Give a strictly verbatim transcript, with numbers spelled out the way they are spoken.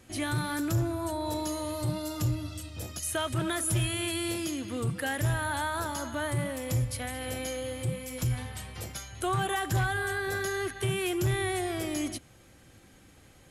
जानो सब नसीब कराबै छै तोरा गलती ने